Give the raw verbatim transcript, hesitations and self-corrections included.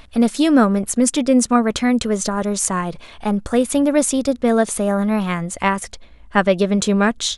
In a few moments Mister Dinsmore returned to his daughter's side, and placing the receipted bill of sale in her hands, asked, "Have I given too much?"